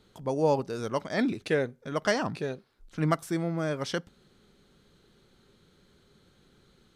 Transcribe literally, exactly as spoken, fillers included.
בוורד, זה לא, אין לי. כן. זה לא קיים. כן. יש לי מקסימום ראשי